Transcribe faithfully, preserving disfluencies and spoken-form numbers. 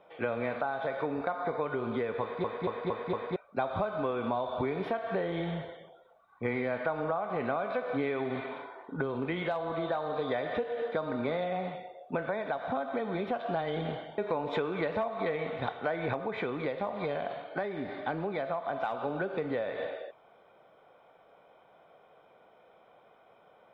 Rồi người ta sẽ cung cấp cho con đường về Phật Phật Phật Phật Phật. Đọc hết mười một quyển sách đi, thì trong đó thì nói rất nhiều đường đi đâu đi đâu, ta giải thích cho mình nghe. Mình phải đọc hết mấy quyển sách này. Chứ còn sự giải thoát gì? Đây không có sự giải thoát gì đó. Đây anh muốn giải thoát, anh tạo công đức anh về.